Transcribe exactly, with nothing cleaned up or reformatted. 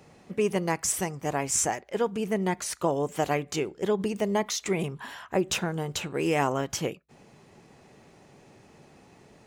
be the next thing that I set. It'll be the next goal that I do. It'll be the next dream I turn into reality.